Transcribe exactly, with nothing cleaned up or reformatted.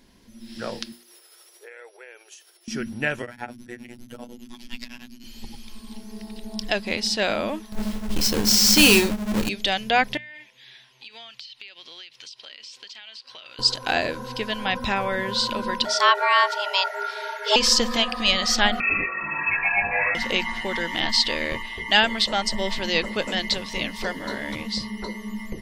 No. Their whims should never have been indulged. Oh my god. Okay, so he says, "See what you've done, Doctor? You won't be able to leave this place. The town is closed. I've given my powers over to Savarov. He made haste to thank me and assigned me as a quartermaster. Now I'm responsible for the equipment of the infirmaries."